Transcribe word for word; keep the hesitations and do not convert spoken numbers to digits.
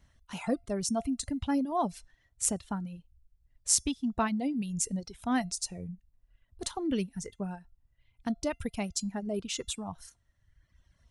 "I hope there is nothing to complain of," said Fanny, speaking by no means in a defiant tone, but humbly, as it were, and deprecating her ladyship's wrath.